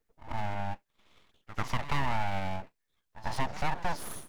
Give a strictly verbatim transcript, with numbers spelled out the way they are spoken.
de cierta, de hacer ciertas